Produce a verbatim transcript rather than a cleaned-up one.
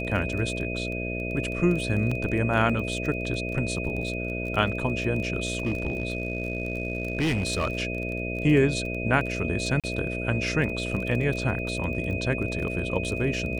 characteristics, which proves him to be a man of strictest principles and conscientious scruples. Being such, he is naturally sensitive and shrinks from any attacks on the integrity of his observations